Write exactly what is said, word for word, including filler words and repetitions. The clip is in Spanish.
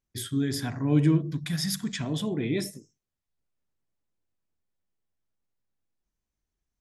su desarrollo. ¿Tú qué has escuchado sobre esto?